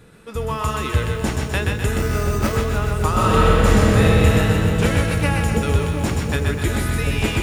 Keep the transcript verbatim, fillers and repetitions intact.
The wire and threw the load on fire, then turned the cathode and reduced the